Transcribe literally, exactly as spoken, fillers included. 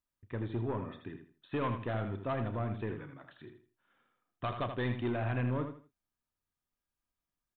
Kävisi huonosti, se on käynyt aina vain selvemmäksi. Takapenkillä hänen oikein